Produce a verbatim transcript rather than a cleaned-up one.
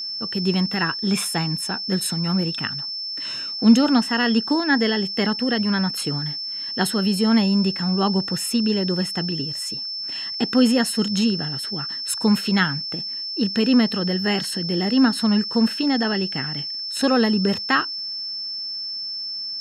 che diventerà l'essenza del sogno americano. Un giorno sarà l'icona della letteratura di una nazione. La sua visione indica un luogo possibile dove stabilirsi. È poesia sorgiva la sua, sconfinante. Il perimetro del verso e della rima sono il confine da valicare. Solo la libertà